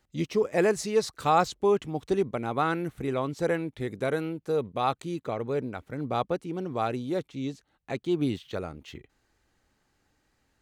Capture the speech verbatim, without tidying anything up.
یہِ چھُ L L C یَس خاص پٲٹھۍ مُختٔلِف بناوان فری لانسرن، ٹھیکٕدرن تہٕ باقی کارٕبٲرۍ نفرن باپتھ یِمن واریاہ چیز اَکے وِزِ چلان چھِ۔